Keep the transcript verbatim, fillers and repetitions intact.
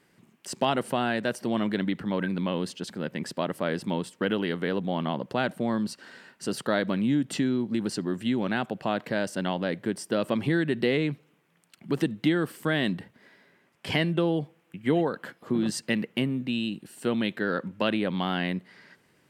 Spotify, that's the one I'm going to be promoting the most, just because I think Spotify is most readily available on all the platforms. Subscribe on YouTube, leave us a review on Apple Podcasts, and all that good stuff. I'm here today with a dear friend, Kendall York, who's an indie filmmaker buddy of mine.